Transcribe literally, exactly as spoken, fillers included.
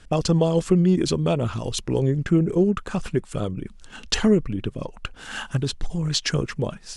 About a mile from me is a manor house belonging to an old Catholic family, terribly devout, and as poor as church mice.